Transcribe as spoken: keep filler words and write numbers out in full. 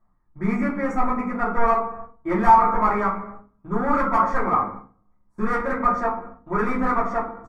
B J പിയെ സംബന്ധിക്കുന്നിടത്തോളം എല്ലാവർക്കും അറിയാം, നൂറ് പക്ഷങ്ങളാണ്. സുരേന്ദ്രൻ പക്ഷം, മുരളീധര പക്ഷം,